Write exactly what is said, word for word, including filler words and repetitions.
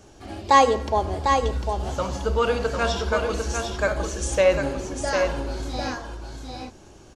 Taj je pobeda, taj je pobeda. Samo se zaboravi da kažeš kako se sedu, kako se sedu.